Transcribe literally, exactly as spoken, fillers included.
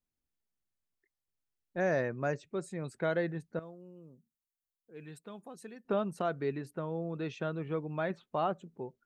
É, mas tipo assim, os caras eles estão eles estão facilitando, sabe? Eles estão deixando o jogo mais fácil, pô.